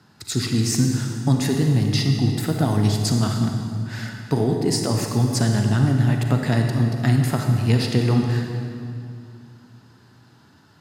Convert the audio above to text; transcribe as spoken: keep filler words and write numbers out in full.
zu schließen und für den Menschen gut verdaulich zu machen. Brot ist aufgrund seiner langen Haltbarkeit und einfachen Herstellung